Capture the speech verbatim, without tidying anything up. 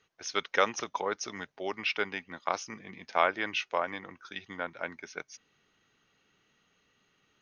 Es wird gern zur Kreuzung mit bodenständigen Rassen in Italien, Spanien und Griechenland eingesetzt.